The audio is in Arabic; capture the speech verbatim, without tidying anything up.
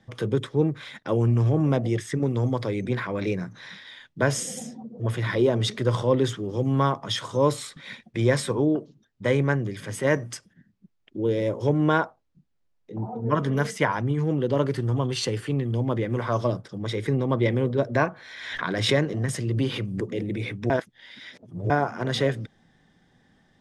طيبتهم، او ان هم بيرسموا ان هم طيبين حوالينا. بس هم في الحقيقة مش كده خالص، وهم اشخاص بيسعوا دايما للفساد. وهم المرض النفسي عاميهم لدرجة ان هم مش شايفين ان هم بيعملوا حاجة غلط، هم شايفين ان هم بيعملوا ده, ده علشان الناس اللي بيحبوا اللي بيحبوها. انا شايف